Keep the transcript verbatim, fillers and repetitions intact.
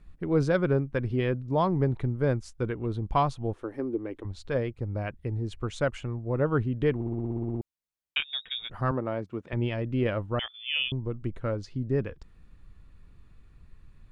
It was evident that he had long been convinced that it was impossible for him to make a mistake, and that, in his perception, whatever he did harmonized with any idea of right, but because he did it.